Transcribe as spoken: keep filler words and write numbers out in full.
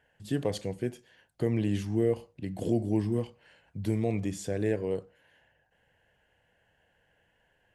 compliqué parce qu'en fait, comme les joueurs, les gros gros joueurs demandent des salaires euh,